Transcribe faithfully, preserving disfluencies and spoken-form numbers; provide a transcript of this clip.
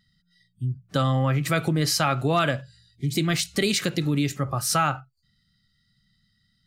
Então, a gente vai começar agora. A gente tem mais três categorias para passar.